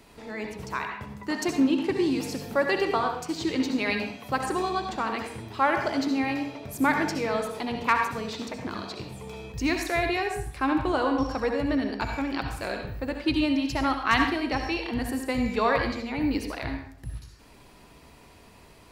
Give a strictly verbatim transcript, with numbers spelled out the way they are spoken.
periods of time. The technique could be used to further develop tissue engineering, flexible electronics, particle engineering, smart materials, and encapsulation technologies. Do you have story ideas? Comment below and we'll cover them in an upcoming episode. For the P D and D channel, I'm Kaylee Duffy, and this has been your Engineering Newswire.